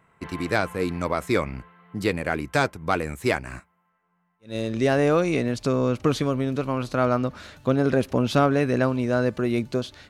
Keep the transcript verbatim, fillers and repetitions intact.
Competitividad e innovación. Generalitat Valenciana. En el día de hoy, en estos próximos minutos, vamos a estar hablando con el responsable de la unidad de proyectos